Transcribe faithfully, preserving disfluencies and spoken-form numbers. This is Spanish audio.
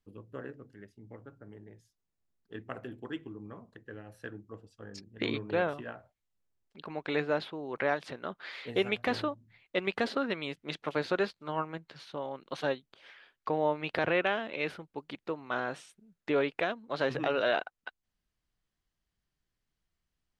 los doctores lo que les importa también es el parte del currículum, ¿no? Que te da ser un profesor en, en sí, una claro. universidad. Como que les da su realce, ¿no? En mi caso, en mi caso de mis, mis profesores normalmente son, o sea, como mi carrera es un poquito más teórica, o sea, es, uh-huh. a, a,